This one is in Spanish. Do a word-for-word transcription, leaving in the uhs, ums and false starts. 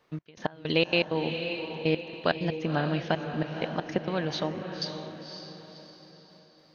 empieza a doler o eh, te puedes lastimar muy fácilmente, más que todo los hombros.